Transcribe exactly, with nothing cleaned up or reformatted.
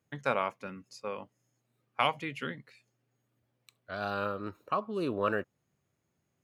drink that often. So, how often do you drink? Um, probably one or